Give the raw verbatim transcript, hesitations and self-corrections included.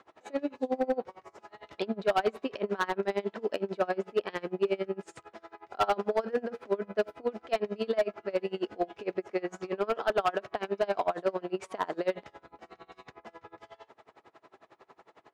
person who enjoys the environment, who enjoys the ambience uh, more than the food. The food can be like very okay because you know a lot of times I order only salad.